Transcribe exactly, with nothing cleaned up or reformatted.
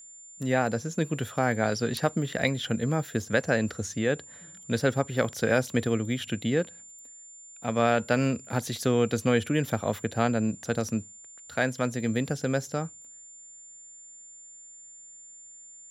Ja, das ist eine gute Frage. Also, ich habe mich eigentlich schon immer fürs Wetter interessiert und deshalb habe ich auch zuerst Meteorologie studiert. Aber dann hat sich so das neue Studienfach aufgetan, dann zwanzig dreiundzwanzig im Wintersemester.